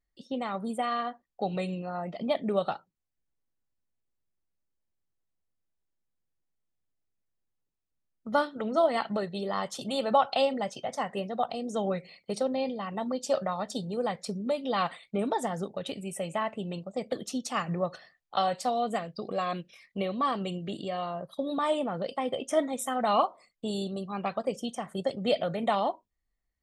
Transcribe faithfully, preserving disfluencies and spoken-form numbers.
khi nào visa của mình ờ, đã nhận được ạ? Vâng, đúng rồi ạ, bởi vì là chị đi với bọn em là chị đã trả tiền cho bọn em rồi, thế cho nên là năm mươi triệu đó chỉ như là chứng minh là nếu mà giả dụ có chuyện gì xảy ra thì mình có thể tự chi trả được. Ờ, cho giả dụ là nếu mà mình bị ờ, không may mà gãy tay gãy chân hay sao đó thì mình hoàn toàn có thể chi trả phí bệnh viện ở bên đó.